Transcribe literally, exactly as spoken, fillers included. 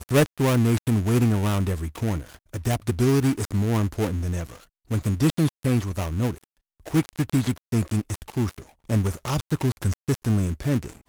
Threats to our nation waiting around every corner. Adaptability is more important than ever. When conditions change without notice, quick strategic thinking is crucial. And with obstacles consistently impending,